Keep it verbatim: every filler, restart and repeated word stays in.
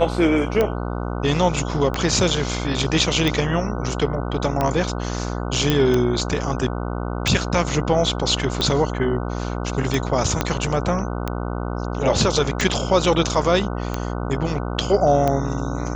dans ce job. Et non, du coup, après ça, j'ai fait, j'ai déchargé les camions, justement, totalement l'inverse. J'ai, euh, c'était un des pires tafs, je pense, parce qu'il faut savoir que je me levais quoi, à cinq heures du matin. Alors certes, j'avais que trois heures de travail, mais bon, trop en...